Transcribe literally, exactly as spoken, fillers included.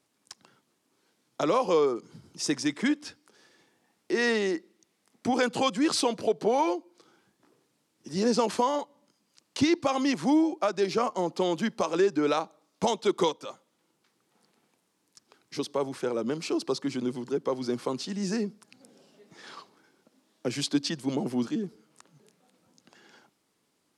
Alors, euh, il s'exécute et pour introduire son propos, il dit, les enfants, qui parmi vous a déjà entendu parler de la Pentecôte? J'ose pas vous faire la même chose parce que je ne voudrais pas vous infantiliser. À juste titre, vous m'en voudriez.